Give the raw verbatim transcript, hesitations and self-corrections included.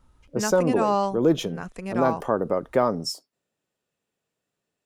Assembly, nothing at all. Religion, nothing at and all. That part about guns.